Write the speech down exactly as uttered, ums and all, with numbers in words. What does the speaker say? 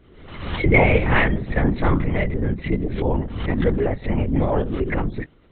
Today I understand something I didn't see before, and the blessing ignored becomes